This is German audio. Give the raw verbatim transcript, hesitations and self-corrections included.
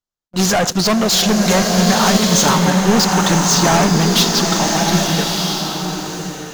Diese als besonders schlimm geltenden Ereignisse haben ein hohes Potenzial, Menschen zu traumatisieren.